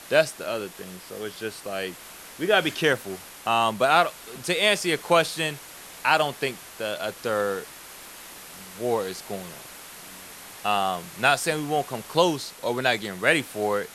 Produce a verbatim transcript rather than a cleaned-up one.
That's the other thing. So it's just like we gotta be careful. Um, but I don't, to answer your question, I don't think the a third war is going on. Um, not saying we won't come close or we're not getting ready for it.